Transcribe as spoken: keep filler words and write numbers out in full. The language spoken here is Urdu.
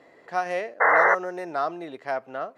لکھا ہے مولانا انہوں نے نام نہیں لکھا ہے اپنا,